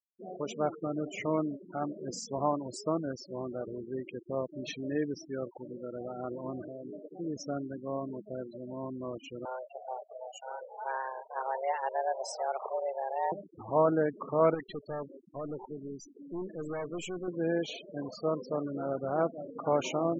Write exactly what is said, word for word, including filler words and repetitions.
خوشبختانه چون هم اصفهان استان اصفهان در حوزه کتاب پیشینه بسیار خوبی داره و الان هم نویسندگان، مترجمان، ناشران مقاله عدد بسیار خوبی داره. حال کار کتاب حال خوبی است. این اضافه شده بهش امسال سال نود و هفت کاشان